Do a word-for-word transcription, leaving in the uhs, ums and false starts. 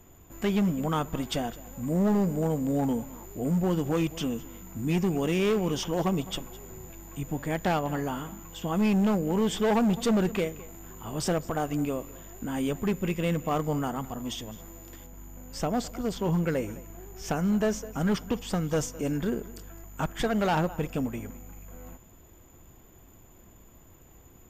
பத்தையும் மூணா பிரிச்சார். மூணு மூணு மூணு ஒன்பது போயிற்று. மீது ஒரே ஒரு ஸ்லோகம் மிச்சம். இப்போ கேட்டா அவங்கெல்லாம், சுவாமி இன்னும் ஒரு ஸ்லோகம் மிச்சம் இருக்கே, அவசரப்படாதீங்கோ, நான் எப்படி பிரிக்கிறேன்னு பார்க்கணுன்னாராம் பரமேஸ்வரன். சமஸ்கிருத ஸ்லோகங்களை சந்தஸ் அனுஷ்டுப் சந்தஸ் என்று அக்ஷரங்களாக பிரிக்க முடியும்.